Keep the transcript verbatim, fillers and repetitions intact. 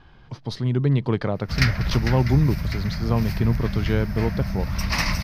v poslední době několikrát, tak jsem nepotřeboval bundu, protože jsem si vzal mikinu, protože bylo teplo.